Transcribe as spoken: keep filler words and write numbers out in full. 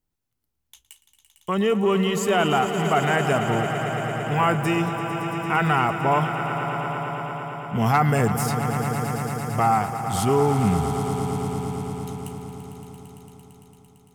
Onye bụ onye isi ala mba Niger bụ nwadị a na-akpọ Mohammed Bazoum.